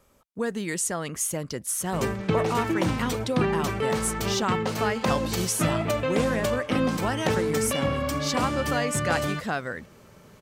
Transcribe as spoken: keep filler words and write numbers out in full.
Whether you're selling scented soap or offering outdoor outfits, Shopify helps you sell. Wherever and whatever you're selling, Shopify's got you covered.